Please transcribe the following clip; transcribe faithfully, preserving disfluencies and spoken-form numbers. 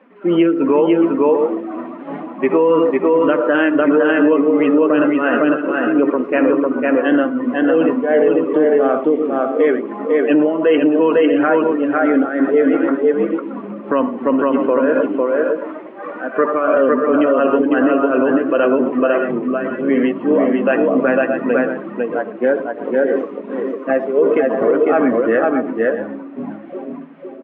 Two years ago, years ago, because because that time that time working with one of my singer from Canada from Canada and um, and all these guys all talk uh, talk uh, Eric and one day he told me hi hi you know I'm Eric I'm Eric from from from Forest Forest I prepare a new album my new album but I would but I would like to be with you I would like to play like play play like yes like yes I said okay okay I'm there I'm there